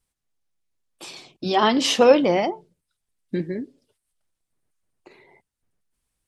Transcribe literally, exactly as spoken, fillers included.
Yani şöyle, hı hı.